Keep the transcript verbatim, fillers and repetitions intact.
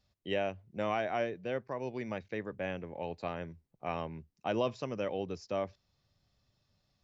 Yeah, no, I, I they're probably my favorite band of all time. Um, I love some of their older stuff.